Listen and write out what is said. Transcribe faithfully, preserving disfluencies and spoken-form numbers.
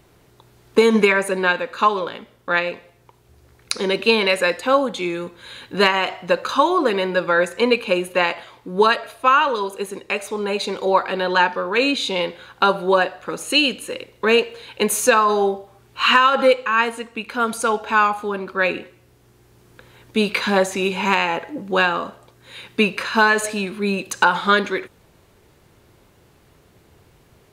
then there's another colon, right? And again, as I told you, that the colon in the verse indicates that what follows is an explanation or an elaboration of what precedes it, right? And so how did Isaac become so powerful and great? Because he had wealth, because he reaped a hundred.